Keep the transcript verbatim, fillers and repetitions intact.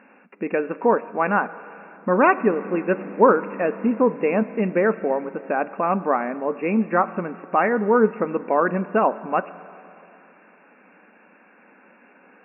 Because, of course, why not? Miraculously, this worked as Cecil danced in bear form with the sad clown Brian, while James dropped some inspired words from the bard himself, much